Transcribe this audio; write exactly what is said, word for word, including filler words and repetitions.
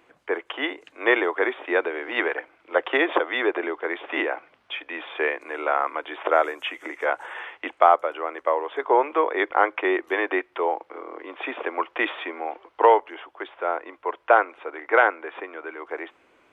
per chi nell'Eucaristia deve vivere. La Chiesa vive dell'Eucaristia, ci disse nella magistrale enciclica il Papa Giovanni Paolo secondo, e anche Benedetto eh, insiste moltissimo proprio su questa importanza del grande segno dell'Eucaristia